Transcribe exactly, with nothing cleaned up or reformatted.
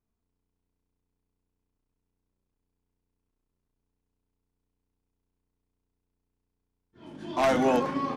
All right, well,